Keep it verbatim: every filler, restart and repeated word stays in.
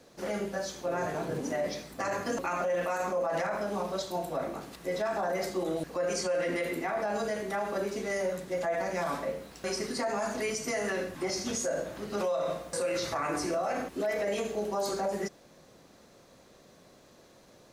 Unități școlare la Hârțești, dar când a prelevat proba de apă, nu a fost conformă. Degeaba restul condițiilor le îndeplineau, dar nu îndeplineau condițiile de calitate a apei. Instituția noastră este deschisă tuturor solicitanților. Noi venim cu consultații de